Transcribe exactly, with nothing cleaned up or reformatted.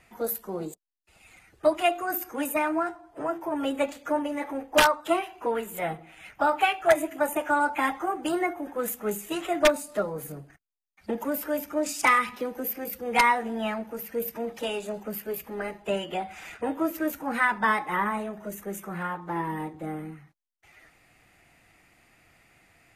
Cuscuz. Porque cuscuz é uma, uma comida que combina com qualquer coisa. Qualquer coisa que você colocar combina com cuscuz, fica gostoso. Um cuscuz com charque, um cuscuz com galinha, um cuscuz com queijo, um cuscuz com manteiga, um cuscuz com rabada. Ai, um cuscuz com rabada.